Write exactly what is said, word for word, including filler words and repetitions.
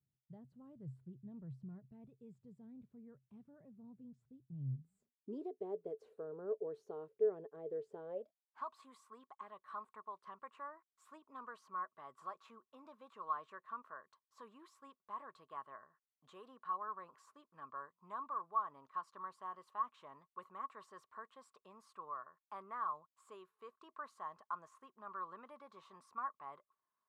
That's why the Sleep Number Smart Bed is designed for your ever-evolving sleep needs. Need a bed that's firmer or softer on either side? Helps you sleep at a comfortable temperature? Sleep Number Smart Beds let you individualize your comfort, so you sleep better together. J D Power ranks Sleep Number number one in customer satisfaction with mattresses purchased in-store. And now, save fifty percent on the Sleep Number Limited Edition Smart Bed